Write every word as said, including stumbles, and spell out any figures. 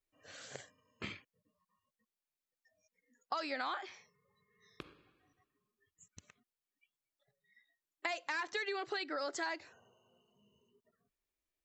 Oh, you're not? Hey, after, do you want to play Gorilla Tag?